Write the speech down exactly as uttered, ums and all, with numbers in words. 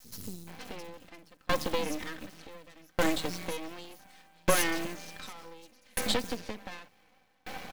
and to cultivate an atmosphere that encourages families, friends, colleagues, just to sit back